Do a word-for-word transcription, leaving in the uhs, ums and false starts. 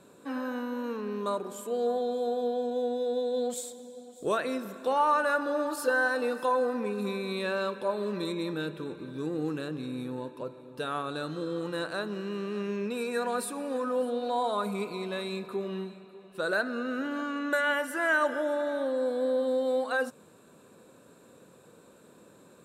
مرصوص وإذ قال موسى لقومه يا قوم لم تؤذونني وقد تعلمون أني رسول الله إليكم فلما زاغوا